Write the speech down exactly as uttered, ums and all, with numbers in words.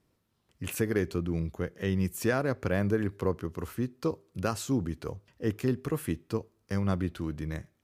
Il segreto dunque è iniziare a prendere il proprio profitto da subito e che il profitto è un'abitudine